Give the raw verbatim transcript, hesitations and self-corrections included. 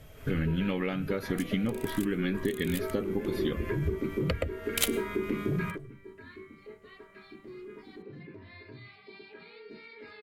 Femenino blanca se originó posiblemente en esta advocación.